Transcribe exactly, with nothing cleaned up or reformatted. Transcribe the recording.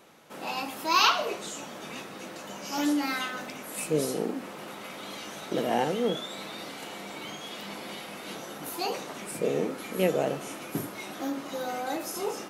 Sim. Bravo. Sim. Sim. E agora? Um corpo.